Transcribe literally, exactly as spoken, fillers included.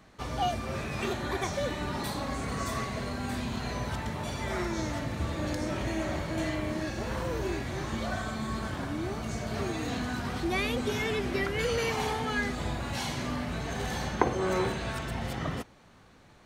Thank you, it's giving me more.